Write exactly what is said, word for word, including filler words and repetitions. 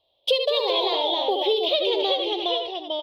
见到来了，我可以看看吗？看吗？看吗？